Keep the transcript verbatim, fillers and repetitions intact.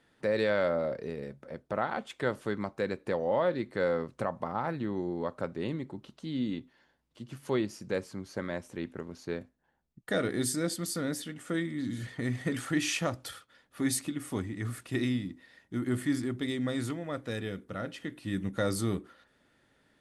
Matéria é, é prática? Foi matéria teórica? Trabalho acadêmico? O que que, o que que foi esse décimo semestre aí pra você? Cara, esse décimo semestre ele foi, ele foi chato. Foi isso que ele foi. Eu fiquei, eu, eu fiz, eu peguei mais uma matéria prática, que no caso